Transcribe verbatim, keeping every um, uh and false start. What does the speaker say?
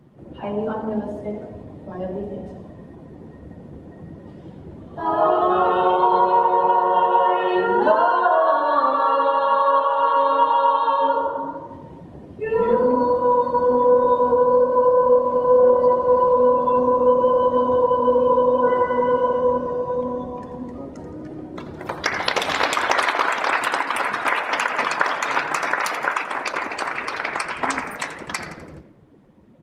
Highly unrealistic, wildly fictional. I love you.